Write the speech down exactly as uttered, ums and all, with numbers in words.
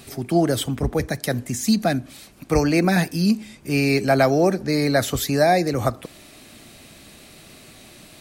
futuras, son propuestas que anticipan problemas y eh, la labor de la sociedad y de los actores.